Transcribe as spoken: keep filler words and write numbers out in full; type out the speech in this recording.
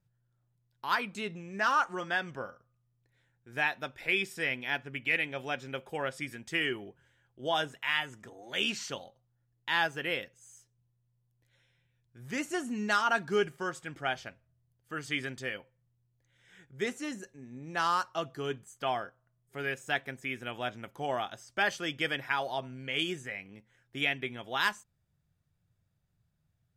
I did not remember that the pacing at the beginning of Legend of Korra Season two was as glacial as it is. This is not a good first impression for Season two. This is not a good start for this second season of Legend of Korra, especially given how amazing the ending of last